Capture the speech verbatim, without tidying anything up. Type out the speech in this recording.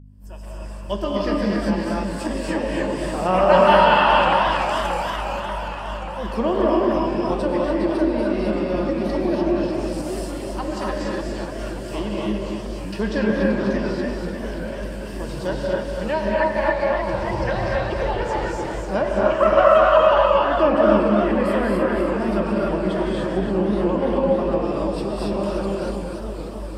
어떤 것이 생겼습니다. 아, 그러면 어차피 편집자님이 선물을 하는 거죠. 사무실에 개인이 결제를 해주는 거죠. 어, 진짜요? 그냥 제가 이렇게 할 수 있어요. 일단 저는 엠에스아이